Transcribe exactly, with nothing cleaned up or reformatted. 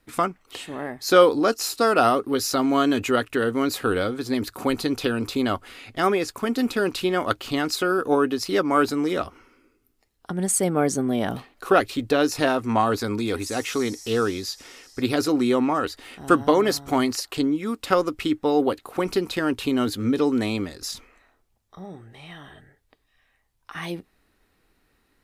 Fun? Sure. So let's start out with someone, a director everyone's heard of. His name's Quentin Tarantino. Almy, is Quentin Tarantino a Cancer, or does he have Mars and Leo? I'm going to say Mars and Leo. Correct. He does have Mars and Leo. He's actually an Aries, but he has a Leo Mars. For uh, bonus points, can you tell the people what Quentin Tarantino's middle name is? Oh, man. I